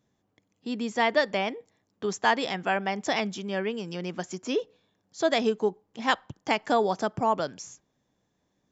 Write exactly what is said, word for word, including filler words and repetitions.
He decided then to study environmental engineering in university so that he could help tackle water problems